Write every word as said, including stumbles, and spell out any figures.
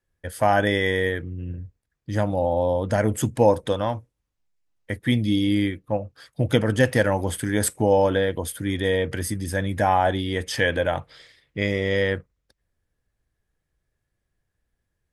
e fare, mh, diciamo, dare un supporto, no? E quindi co- comunque i progetti erano costruire scuole, costruire presidi sanitari, eccetera. E